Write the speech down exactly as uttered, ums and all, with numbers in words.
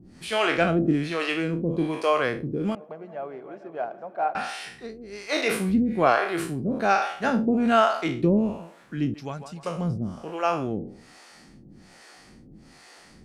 télévision les gars avec télévision je vais nous compter autant rek moi mais bien oui on sait bien donc et des fous quoi et des fous donc il y a un peu là et donc les joints qui commencent là on la voit